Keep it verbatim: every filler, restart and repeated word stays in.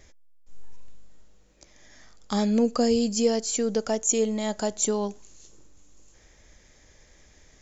А ну ка иди отсюда, котельная котел